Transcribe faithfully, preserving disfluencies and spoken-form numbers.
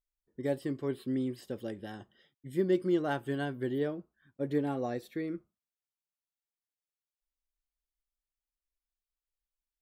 We got to import some memes, stuff like that. If you make me laugh during that video or during that live stream,